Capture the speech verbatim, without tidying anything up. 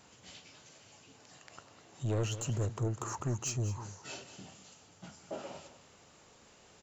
Я же тебя только включил.